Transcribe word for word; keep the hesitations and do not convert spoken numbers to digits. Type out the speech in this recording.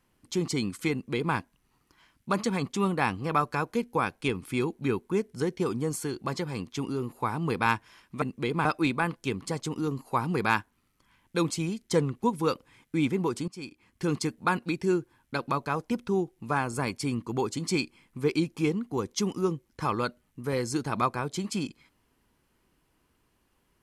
chương trình phiên bế mạc. Ban chấp hành Trung ương Đảng nghe báo cáo kết quả kiểm phiếu biểu quyết giới thiệu nhân sự Ban chấp hành Trung ương khóa mười ba và bế mạc Ủy ban Kiểm tra Trung ương khóa mười ba. Đồng chí Trần Quốc Vượng, Ủy viên Bộ Chính trị, Thường trực Ban Bí thư đọc báo cáo tiếp thu và giải trình của Bộ Chính trị về ý kiến của Trung ương thảo luận về dự thảo báo cáo chính trị